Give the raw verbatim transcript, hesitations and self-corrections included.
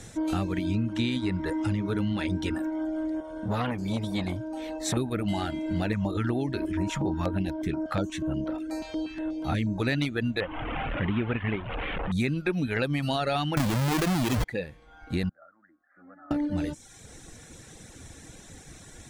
அவர் எங்கே என்று அனைவரும் மயங்கினர். வான வீதியிலே சிவபெருமான் மலைமகளோடு ரிஷப வாகனத்தில் காட்சி தந்தார். ஐம்புலனை வென்ற அடியவர்களை என்றும் இளமை மாறாமல் என்னுடன் இருக்க என்று அருளி சிவனார் மலை